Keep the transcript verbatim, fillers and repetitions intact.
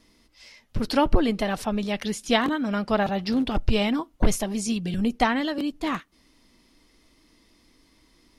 Purtroppo l'intera famiglia cristiana non ha ancora raggiunto appieno questa visibile unità nella verità.